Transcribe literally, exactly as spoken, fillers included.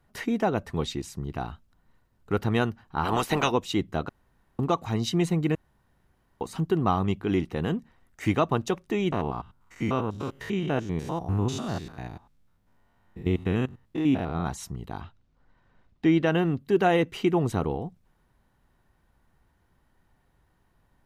트이다 같은 것이 있습니다. 그렇다면 아무 생각 없이 있다가 뭔가 관심이 생기는 선뜻 마음이 끌릴 때는 귀가 번쩍 뜨이다와 귀가 트이다 중에서 무엇일까요? 뜨이다가 맞습니다. 뜨이다는 뜨다의 피동사로